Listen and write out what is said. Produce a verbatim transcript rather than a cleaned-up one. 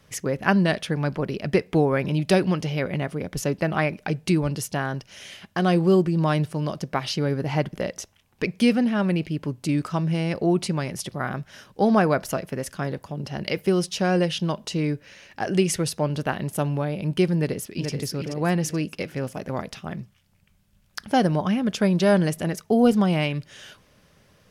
with and nurturing my body a bit boring and you don't want to hear it in every episode, then I, I do understand. And I will be mindful not to bash you over the head with it. But given how many people do come here or to my Instagram or my website for this kind of content, it feels churlish not to at least respond to that in some way. And given that it's Eating Disorder Awareness Week, it feels like the right time. Furthermore, I am a trained journalist and it's always my aim